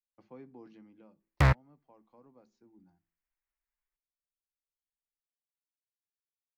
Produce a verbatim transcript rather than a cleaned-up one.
طرفای برج میلاد تمام پارک‌ها رو بسته بودن.